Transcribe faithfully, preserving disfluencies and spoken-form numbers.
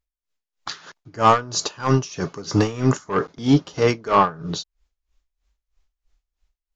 Garnes Township was named for E. K. Garnes.